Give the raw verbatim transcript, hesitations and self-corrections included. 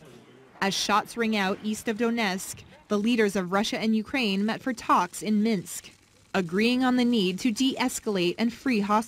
As shots ring out east of Donetsk, the leaders of Russia and Ukraine met for talks in Minsk, agreeing on the need to de-escalate and free hostages.